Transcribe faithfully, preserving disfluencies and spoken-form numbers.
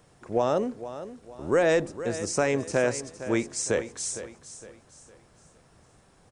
One, red is the same test week six.